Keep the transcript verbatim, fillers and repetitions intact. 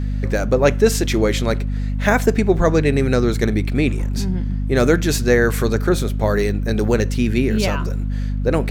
like that. But like this situation, like half the people probably didn't even know there was going to be comedians. Mm-hmm. You know, they're just there for the Christmas party and, and to win a T V or yeah. something. They don't